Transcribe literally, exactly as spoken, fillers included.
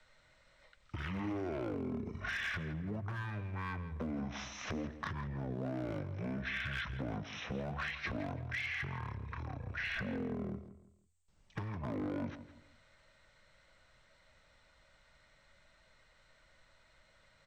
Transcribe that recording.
Yo, so what do you mean by fucking around? This is my first time seeing him, so, you know, I've